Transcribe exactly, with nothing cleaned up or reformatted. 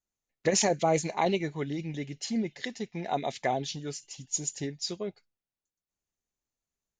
Deshalb weisen einige Kollegen legitime Kritiken am afghanischen Justizsystem zurück.